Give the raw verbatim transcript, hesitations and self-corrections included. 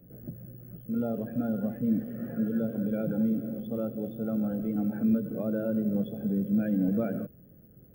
بسم الله الرحمن الرحيم. الحمد لله رب العالمين، والصلاة والسلام على نبينا محمد وعلى آله وصحبه أجمعين، وبعد.